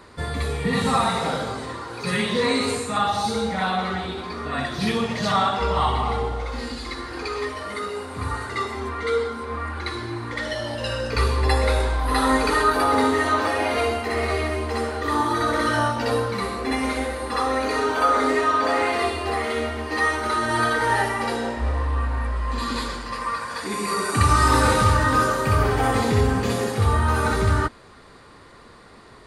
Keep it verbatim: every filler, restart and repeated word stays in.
Designer, J J's Fashion Gallery by Junjan Papa.